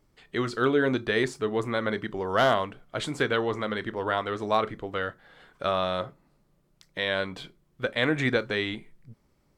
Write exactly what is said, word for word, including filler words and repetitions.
It was earlier in the day, so there wasn't that many people around. I shouldn't say there wasn't that many people around. There was a lot of people there. Uh, and the energy that they